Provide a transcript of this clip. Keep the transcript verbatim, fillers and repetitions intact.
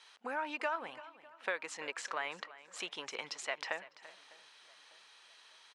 "Where are you going?" Ferguson exclaimed, seeking to intercept her.